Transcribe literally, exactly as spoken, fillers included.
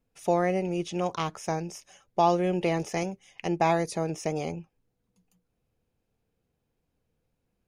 foreign and regional accents, ballroom dancing, and baritone singing.